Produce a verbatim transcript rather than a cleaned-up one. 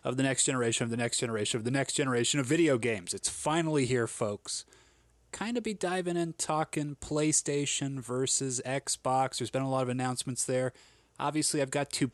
of the next generation of the next generation of the next generation of video games. It's finally here, folks. Kind of be diving in, talking PlayStation versus Xbox. There's been a lot of announcements there. Obviously, I've got two